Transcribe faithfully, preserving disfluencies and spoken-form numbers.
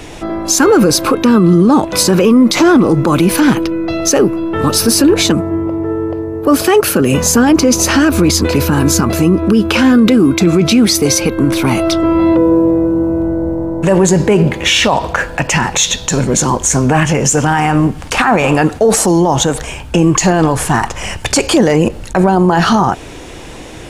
Some of us put down lots of internal body fat. So, what's the solution? Well, thankfully, scientists have recently found something we can do to reduce this hidden threat. There was a big shock attached to the results, and that is that I am carrying an awful lot of internal fat, particularly around my heart.